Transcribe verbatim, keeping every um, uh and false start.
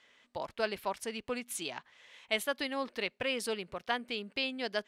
alle forze di polizia. È stato inoltre preso l'importante impegno ad